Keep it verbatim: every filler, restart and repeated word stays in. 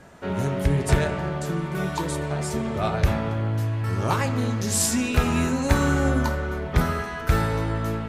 and pretend to be just passing by. I need to see you.